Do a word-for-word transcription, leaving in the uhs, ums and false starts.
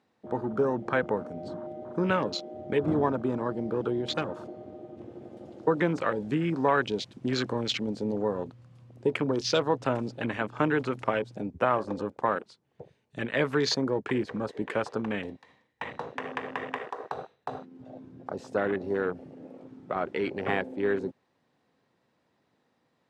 People who build pipe organs. Who knows? Maybe you want to be an organ builder yourself. Organs are the largest musical instruments in the world. They can weigh several tons and have hundreds of pipes and thousands of parts. And every single piece must be custom made. I started here about eight and a half years ago.